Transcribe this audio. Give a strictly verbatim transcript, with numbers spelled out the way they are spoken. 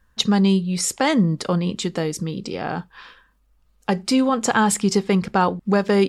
money you spend on each of those media, I do want to ask you to think about whether